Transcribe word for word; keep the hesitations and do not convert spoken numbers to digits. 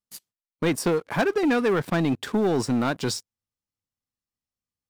Wait, so how did they know they were finding tools and not just